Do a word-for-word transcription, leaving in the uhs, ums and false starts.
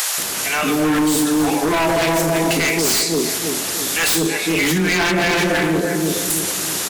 In other words, overall length of the case. This usually I measure